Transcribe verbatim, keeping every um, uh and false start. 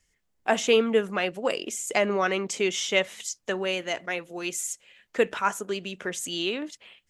ashamed of my voice and wanting to shift the way that my voice could possibly be perceived.